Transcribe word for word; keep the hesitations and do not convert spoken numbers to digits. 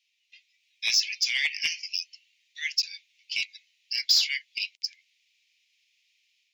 As a retired athlete, Bertha became an abstract painter.